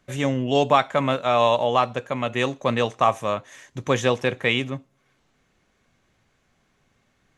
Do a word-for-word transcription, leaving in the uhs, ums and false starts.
havia um lobo à cama, ao, ao lado da cama dele quando ele estava, depois dele ter caído.